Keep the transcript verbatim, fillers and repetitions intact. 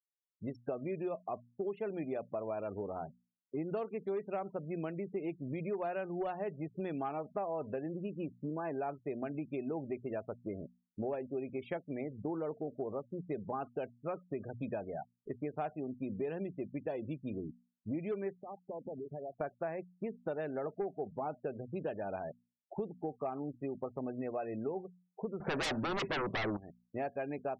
जिसका वीडियो अब social media पर वायरल हो रहा है। इंदौर के चोइथराम सब्जी मंडी से एक वीडियो वायरल हुआ है जिसमें मानवता और दरिंदगी की सीमाएं लांघते मंडी के लोग देखे जा सकते हैं। मोबाइल चोरी के शक में दो लड़कों को रस्सी से बांधकर ट्रक से घसीटा गया। इसके साथ ही उनकी बेरहमी से पिटाई भी की गई। वीडियो में साफ तौर पर देखा जा सकता है किस तरह लड़कों को बांधकर घसीटा जा रहा है। खुद को कानून से ऊपर समझने वाले लोग खुद सजा देने पर उतारू हैं। न्याय करने का